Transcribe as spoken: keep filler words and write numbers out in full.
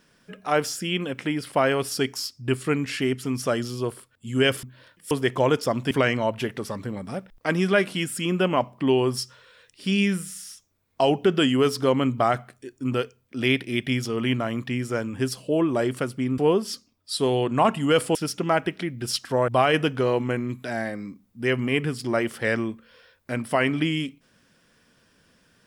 I've seen at least five or six different shapes and sizes of U F Os. They call it something flying object or something like that. And he's like, he's seen them up close. He's outed the U S government back in the late eighties, early nineties, and his whole life has been U F Os. So not U F Os, systematically destroyed by the government, and they have made his life hell. And finally,